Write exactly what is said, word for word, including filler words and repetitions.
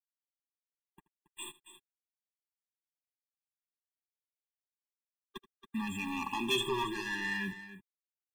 No sé, antes como que